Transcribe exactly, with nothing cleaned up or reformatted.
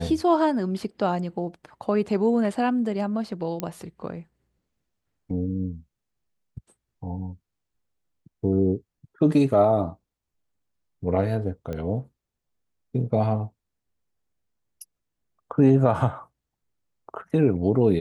네. 희소한 음식도 아니고 거의 대부분의 사람들이 한 번씩 먹어봤을 거예요. 음, 어, 그 크기가 뭐라 해야 될까요? 크기가, 크기가, 크기를 뭐로